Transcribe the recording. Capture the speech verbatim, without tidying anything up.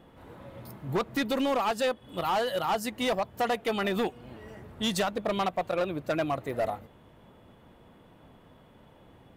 ಗೊತ್ತಿದ್ರೂ ರಾಜ ರಾಜಕೀಯ ಒತ್ತಡಕ್ಕೆ ಮಣಿದು ಈ ಜಾತಿ ಪ್ರಮಾಣ ಪತ್ರಗಳನ್ನು ವಿತರಣೆ ಮಾಡ್ತಿದ್ದಾರೆ.